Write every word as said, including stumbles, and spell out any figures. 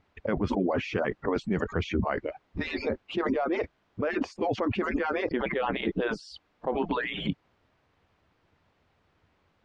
it was always shag. It was never Christian Bale. Then Kevin Garnett. Lads, thoughts on Kevin Garnett? Kevin Garnett is probably